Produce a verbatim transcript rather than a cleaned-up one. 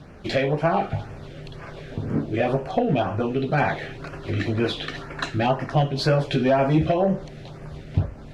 tabletop. We have a pole mount built to the back. You can just mount the pump itself to the I V pole,